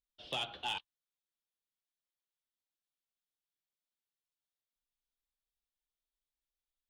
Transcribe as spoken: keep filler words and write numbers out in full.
fuck up.